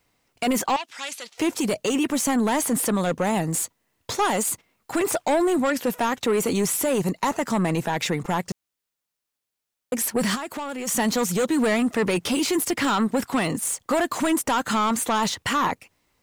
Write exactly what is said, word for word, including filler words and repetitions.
And is all priced at fifty to eighty percent less than similar brands. Plus, Quince only works with factories that use safe and ethical manufacturing practices. With high-quality essentials you'll be wearing for vacations to come with Quince. Go to quince.com slash pack